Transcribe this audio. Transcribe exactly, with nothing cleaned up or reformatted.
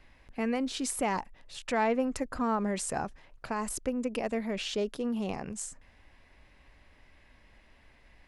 And then she sat, striving to calm herself, clasping together her shaking hands.